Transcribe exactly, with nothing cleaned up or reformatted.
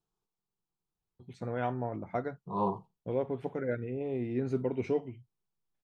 في ثانويه عامه ولا حاجه. اه. والله كنت بفكر يعني ايه ينزل برضو شغل،